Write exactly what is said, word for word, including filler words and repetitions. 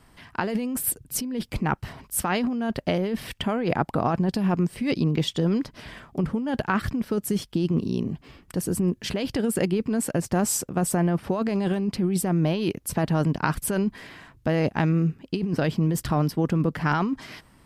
Allerdings ziemlich knapp. zweihundertelf Tory-Abgeordnete haben für ihn gestimmt und hundertachtundvierzig gegen ihn. Das ist ein schlechteres Ergebnis als das, was seine Vorgängerin Theresa May zweitausendachtzehn bei einem ebensolchen Misstrauensvotum bekam.